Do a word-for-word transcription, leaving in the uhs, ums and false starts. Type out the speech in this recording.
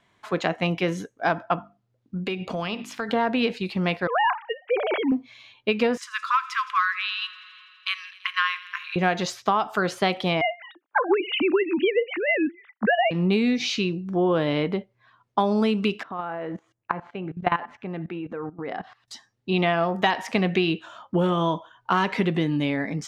which I think is a, a big points for Gabby. If you can make her, it goes to the cocktail party. And, and I, you know, I just thought for a second, I knew she would, only because I think that's going to be the rift. You know, that's going to be, well, I could have been there. And